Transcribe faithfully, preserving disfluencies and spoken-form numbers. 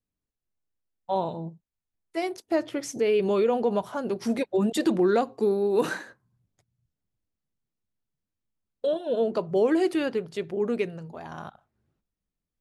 어, 어. 세인트 패트릭스 데이 뭐 이런 거 막 하는데 그게 뭔지도 몰랐고. 어, 어, 그러니까 뭘 해줘야 될지 모르겠는 거야.